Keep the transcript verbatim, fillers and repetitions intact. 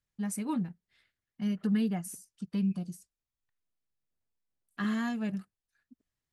La segunda. Eh, tú me dirás, ¿qué te interesa? Ay, bueno.